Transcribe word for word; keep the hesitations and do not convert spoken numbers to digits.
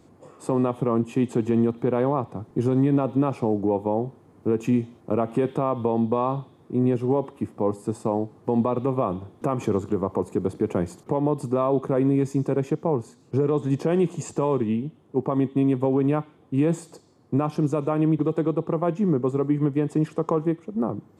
są na froncie i codziennie odpierają atak. I że nie nad naszą głową leci rakieta, bomba i nie żłobki w Polsce są bombardowane. Tam się rozgrywa polskie bezpieczeństwo. Pomoc dla Ukrainy jest w interesie Polski. Że rozliczenie historii, upamiętnienie Wołynia jest naszym zadaniem i do tego doprowadzimy, bo zrobiliśmy więcej niż ktokolwiek przed nami.